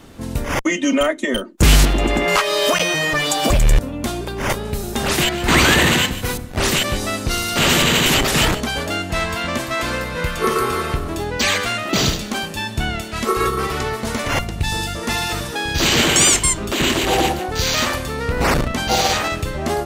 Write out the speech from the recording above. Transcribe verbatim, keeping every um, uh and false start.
We do not care.